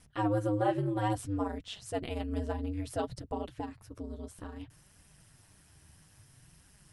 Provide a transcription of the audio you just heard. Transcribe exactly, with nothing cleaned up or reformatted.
I was eleven last March, said Anne, resigning herself to bald facts with a little sigh.